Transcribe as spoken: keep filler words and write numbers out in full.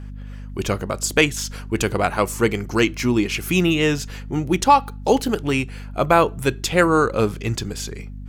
We talk about space, we talk about how friggin' great Julia Schifini is, we talk, ultimately, about the terror of intimacy.